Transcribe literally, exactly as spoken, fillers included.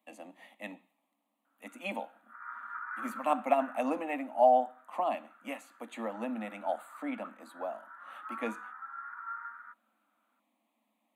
and it's evil. Because, but I'm, but I'm eliminating all crime. Yes, but you're eliminating all freedom as well. Because